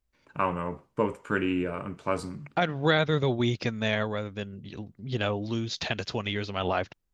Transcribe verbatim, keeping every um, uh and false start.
I don't know, both pretty uh, unpleasant. I'd rather the week in there rather than you, you know lose ten to twenty years of my life